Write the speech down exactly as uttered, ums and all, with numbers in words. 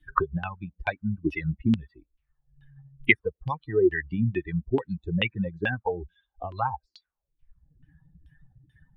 could now be tightened with impunity. If the procurator deemed it important to make an example, alas!